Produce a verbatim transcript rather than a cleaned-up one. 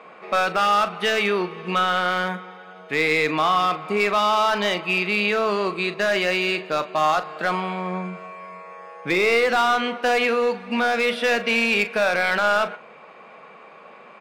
पदाब्जयुग्मा प्रेमाब्धिवान् गिरियोगिदयैकपात्रम् वेदान्तयुग्म विशदीकरण